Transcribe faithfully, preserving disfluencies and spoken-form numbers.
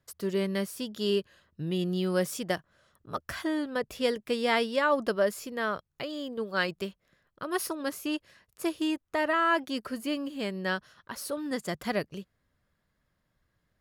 Restaurant ꯑꯁꯤꯒꯤ menu ꯑꯁꯤꯗ ꯃꯈꯜ ꯃꯊꯦꯜ ꯀꯌꯥ ꯌꯥꯎꯗꯕ ꯑꯁꯤꯅ ꯑꯩ ꯅꯨꯡꯉꯥꯏꯇꯦ, ꯑꯃꯁꯨꯡ ꯃꯁꯤ ꯆꯍꯤ ꯇꯔꯥꯒꯤ ꯈꯨꯖꯤꯡ ꯍꯦꯟꯅ ꯑꯁꯨꯝꯅ ꯆꯠꯊꯔꯛꯂꯤ꯫